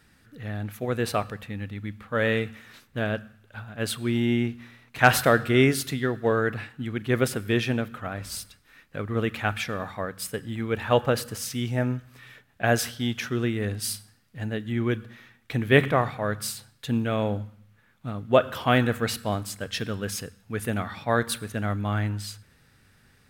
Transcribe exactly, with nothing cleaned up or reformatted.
And for this opportunity, we pray that uh, as we cast our gaze to your word, you would give us a vision of Christ that would really capture our hearts, that you would help us to see him as he truly is, and that you would convict our hearts to know uh, what kind of response that should elicit within our hearts, within our minds.